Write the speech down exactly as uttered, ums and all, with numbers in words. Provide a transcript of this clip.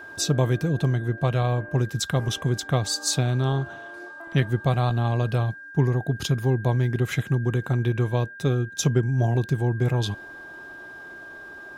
se bavíte o tom, jak vypadá politická boskovická scéna, jak vypadá nálada půl roku před volbami, kdo všechno bude kandidovat, co by mohlo ty volby rozhodnout?